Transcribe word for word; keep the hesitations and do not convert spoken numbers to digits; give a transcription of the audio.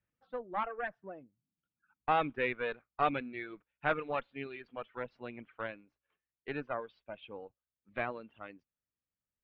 So a lot of wrestling. I'm David. I'm a noob. Haven't watched nearly as much wrestling in Friends. It is our special Valentine's